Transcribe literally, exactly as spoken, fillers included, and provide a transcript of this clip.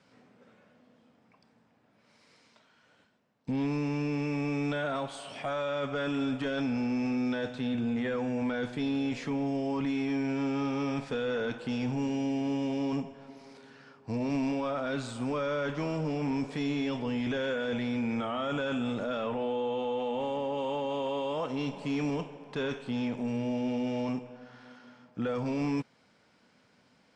إن أصحاب الجنة اليوم في شغل فاكهون هم وأزواجهم في ظلال على الأرائك متكئون لهم